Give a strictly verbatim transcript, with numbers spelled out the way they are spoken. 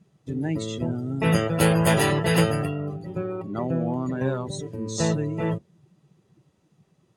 imagination no one else can see.